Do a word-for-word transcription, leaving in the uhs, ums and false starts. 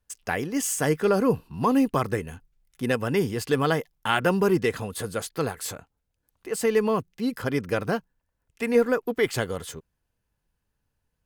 Stylish साइकलहरू मनै पर्दैन किनभने यसले मलाई आडम्बरी देखाउँछ जस्तो लाग्छ, त्यसैले म ती खरिद गर्दा तिनीहरूलाई उपेक्षा गर्छु।